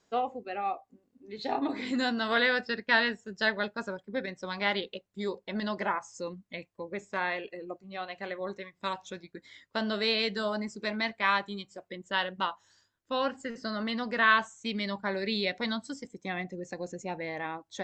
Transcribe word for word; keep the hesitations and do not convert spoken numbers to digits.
tofu, però diciamo che non volevo cercare di assaggiare qualcosa perché poi penso magari è più, è meno grasso. Ecco, questa è l- l'opinione che alle volte mi faccio di cui- quando vedo nei supermercati inizio a pensare, bah, forse sono meno grassi, meno calorie. Poi non so se effettivamente questa cosa sia vera, cioè